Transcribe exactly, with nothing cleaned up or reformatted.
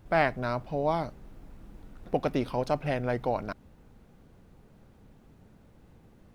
แปลกนะเพราะว่าปกติเขาจะแพลนอะไรก่อนนะ